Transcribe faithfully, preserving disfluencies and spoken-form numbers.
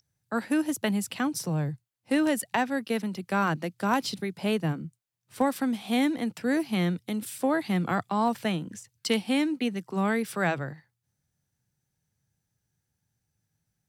Or who has been his counselor? Who has ever given to God that God should repay them? For from him and through him and for him are all things. To him be the glory forever.